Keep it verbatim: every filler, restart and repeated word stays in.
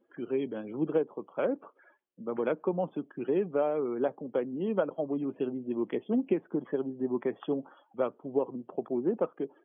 curé, ben je voudrais être prêtre. Ben voilà, comment ce curé va euh, l'accompagner, va le renvoyer au service des vocations, qu'est-ce que le service des vocations va pouvoir lui proposer, parce que